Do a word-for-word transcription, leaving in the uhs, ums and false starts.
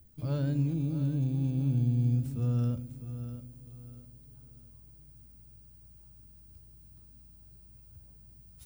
حنيفا